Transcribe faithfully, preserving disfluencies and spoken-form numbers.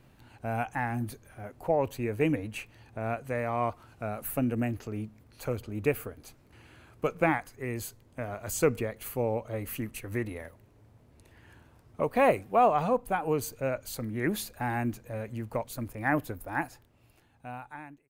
uh, and uh, quality of image, uh, they are uh, fundamentally totally different. But that is uh, a subject for a future video. Okay, well, I hope that was uh, some use and uh, you've got something out of that. Uh, and